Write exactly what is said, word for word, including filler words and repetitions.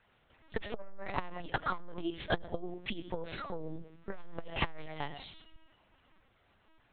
So the former alley accommodates an old people's home run by Caritas.